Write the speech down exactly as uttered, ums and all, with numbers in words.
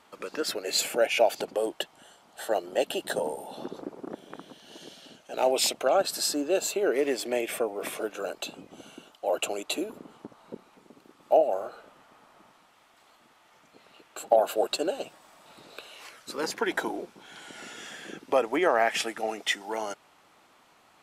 But this one is fresh off the boat from Mexico. And I was surprised to see this here. It is made for refrigerant R twenty-two or R four ten A. So that's pretty cool. But we are actually going to run